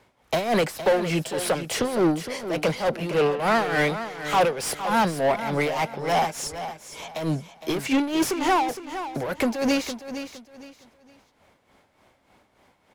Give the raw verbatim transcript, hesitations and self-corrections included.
and expose you to some tools that can help you to learn how to respond more and react less. And if you need some help working through these